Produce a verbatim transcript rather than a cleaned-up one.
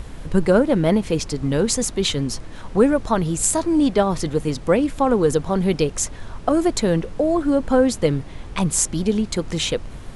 Pagoda manifested no suspicions, whereupon he suddenly darted with his brave followers upon her decks, overturned all who opposed them, and speedily took the ship.